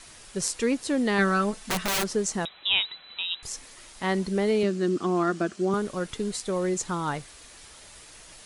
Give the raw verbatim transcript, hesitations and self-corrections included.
The streets are narrow, the houses have and many of them are but one or two stories high.